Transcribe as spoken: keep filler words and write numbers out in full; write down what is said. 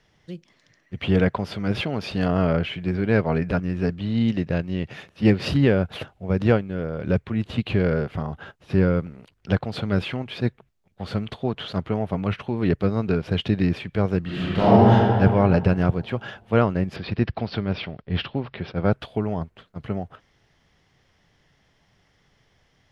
Oui. Et puis il y a la consommation aussi, hein. euh, Je suis désolé, avoir les derniers habits, les derniers. Il y a aussi, euh, on va dire, une, euh, la politique, euh, enfin, c'est euh, la consommation, tu sais, on consomme trop, tout simplement. Enfin, moi je trouve, il n'y a pas besoin de s'acheter des super habits tout le temps, d'avoir la dernière voiture. Voilà, on a une société de consommation. Et je trouve que ça va trop loin, tout simplement.